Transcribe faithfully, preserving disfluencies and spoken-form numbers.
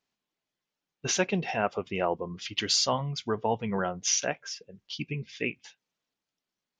The second half of the album features songs revolving around sex and keeping faith.